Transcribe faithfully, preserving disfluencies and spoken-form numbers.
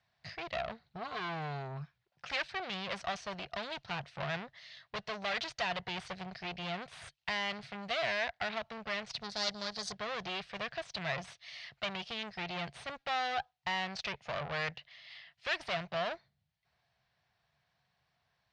Credo. Ooh. Clear for Me is also the only platform with the largest database of ingredients, and from there are helping brands to provide more visibility for their customers by making ingredients simple and straightforward. For example,